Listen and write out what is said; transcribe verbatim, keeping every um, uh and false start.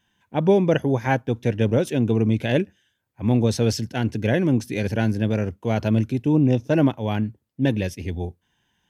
أبو ومبر حوحات دكتور دبراسيون قبر ميكائيل أمونغو سبا سلطان تقراين منغستي إرتران زنبر ركوات ملكيتو نفلم أوان مجلس إهبو